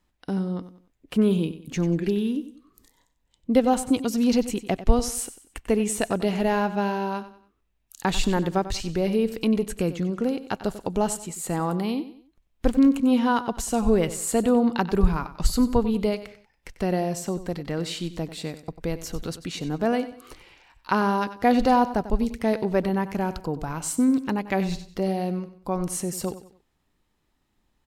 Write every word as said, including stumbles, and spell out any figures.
knihy Džunglí. Jde vlastně o zvířecí epos, který se odehrává až na dva příběhy v indické džungli, a to v oblasti Seony. První kniha obsahuje sedm a druhá osm povídek, které jsou tedy delší, takže opět jsou to spíše novely. A každá ta povídka je uvedena krátkou básní a na každém konci jsou